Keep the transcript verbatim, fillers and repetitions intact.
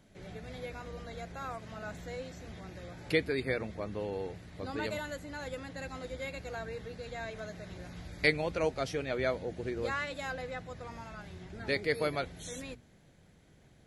Yo vine llegando donde ella estaba como a las seis cincuenta. ¿Qué te dijeron cuando, cuando No me querían decir nada, yo me enteré cuando yo llegué que la vi, vi que ella iba detenida. ¿En otras ocasiones había ocurrido eso? Ya ella le había puesto la mano a la niña. ¿De qué fue mal?